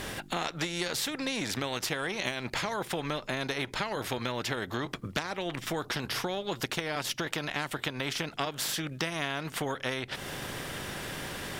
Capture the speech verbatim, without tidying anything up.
Uh, the uh, Sudanese military and powerful mil- and a powerful military group battled for control of the chaos-stricken African nation of Sudan for a